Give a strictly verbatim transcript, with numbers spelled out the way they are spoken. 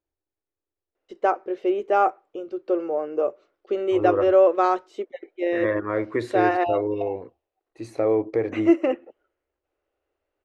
città preferita in tutto il mondo, quindi Allora, davvero vacci perché eh, ma in questo ti cioè stavo, ti stavo per dire.